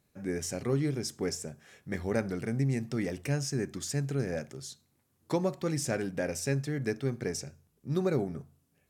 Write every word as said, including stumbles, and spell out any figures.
de desarrollo y respuesta, mejorando el rendimiento y alcance de tu centro de datos. ¿Cómo actualizar el data center de tu empresa? Número uno.